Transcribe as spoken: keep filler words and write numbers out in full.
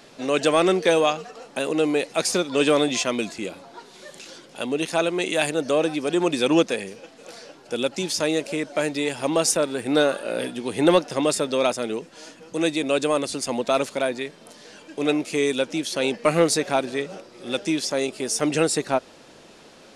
नौजवाननि कयो आहे ऐं उन में अक्सर नौजवाननि जी शामिल थी आहे ऐं मुंहिंजे ख़्याल में इहा हिन दौर जी वॾी मोटी ज़रूरत आहे त लतीफ़ साईं खे पंहिंजे हमअसर हिन जेको हिन वक़्तु हमअसर दौर आहे असांजो उन जे नौजवान नस्ल सां मुतारिफ़ कराइजे उन्हनि खे लतीफ़ साईं पढ़णु सेखारिजे लतीफ़ साईं खे सम्झणु सेखार